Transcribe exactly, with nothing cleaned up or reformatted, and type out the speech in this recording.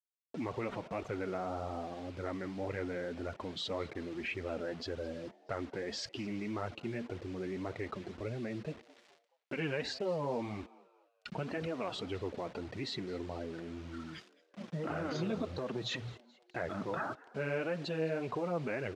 Ma quello fa parte della, della memoria de- della console, che non riusciva a reggere tante skin di macchine, tanti modelli di macchine contemporaneamente. Per il resto, mh, quanti anni avrà sto gioco qua? Tantissimi ormai. Eh, duemilaquattordici. Ecco, eh, regge ancora bene